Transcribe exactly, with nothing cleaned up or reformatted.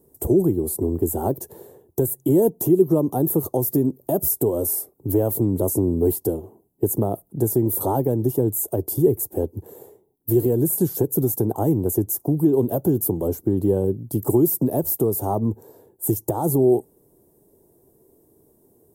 Torius nun gesagt, dass er Telegram einfach aus den App-Stores werfen lassen möchte. Jetzt mal deswegen Frage an dich als I T-Experten. Wie realistisch schätzt du das denn ein, dass jetzt Google und Apple zum Beispiel, die ja die größten App-Stores haben, sich da so